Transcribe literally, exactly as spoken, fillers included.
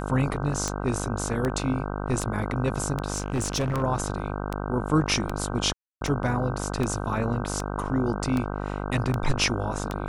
frankness, his sincerity, his magnificence, his generosity were virtues which counterbalanced his violence, cruelty, and impetuosity.